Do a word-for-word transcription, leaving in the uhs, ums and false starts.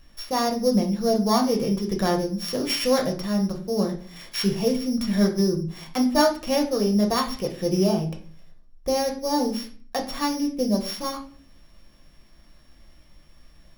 sad woman who had wandered into the garden so short a time before, she hastened to her room and felt carefully in the basket for the egg. There it was, a tiny thing of soft